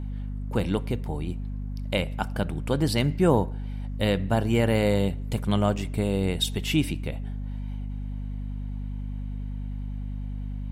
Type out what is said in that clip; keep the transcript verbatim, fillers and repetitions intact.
quello che poi è accaduto. Ad esempio eh, barriere tecnologiche specifiche.